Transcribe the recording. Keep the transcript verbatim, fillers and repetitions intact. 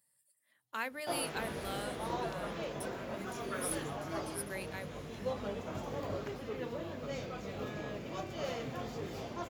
I really I love, um, tomato juice, and mint is great, I